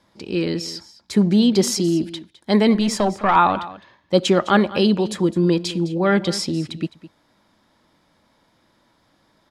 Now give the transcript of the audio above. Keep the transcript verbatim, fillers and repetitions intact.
is to be deceived and then be so proud that you're unable to admit you were deceived.